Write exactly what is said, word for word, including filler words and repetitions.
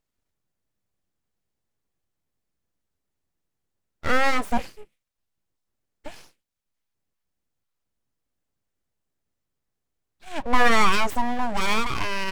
Ah, sí. No, es un lugar